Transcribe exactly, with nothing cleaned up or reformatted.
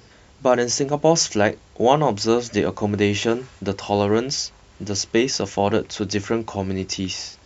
but in Singapore's flag one observes the accommodation the tolerance the space afforded to different communities